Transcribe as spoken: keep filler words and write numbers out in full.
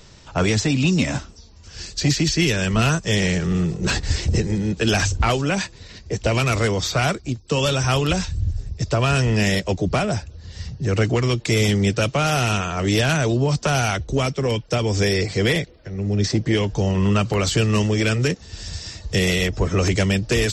Había seis líneas. Sí, sí, sí. Además, eh, en las aulas estaban a rebosar y todas las aulas estaban eh, ocupadas. Yo recuerdo que en mi etapa había, hubo hasta cuatro octavos de G B en un municipio con una población no muy grande. Eh, pues lógicamente